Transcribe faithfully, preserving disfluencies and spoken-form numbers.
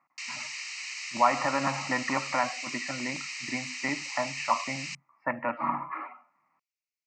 Whitehaven has plenty of transportation links, green space and shopping centres.